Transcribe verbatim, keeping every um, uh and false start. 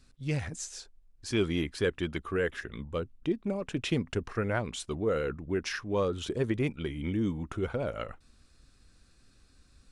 Yes. Sylvie accepted the correction, but did not attempt to pronounce the word, which was evidently new to her.